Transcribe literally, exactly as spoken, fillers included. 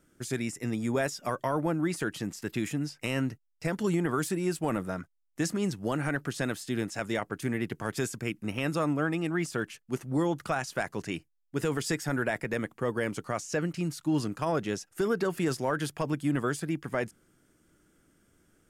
Universities in the U S are R one research institutions, and Temple University is one of them. This means one hundred percent of students have the opportunity to participate in hands-on learning and research with world-class faculty. With over six hundred academic programs across seventeen schools and colleges, Philadelphia's largest public university provides